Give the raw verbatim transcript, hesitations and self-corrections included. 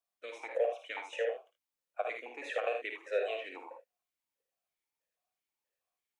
dans sa conspiration, avait compté sur l'aide des prisonniers génois.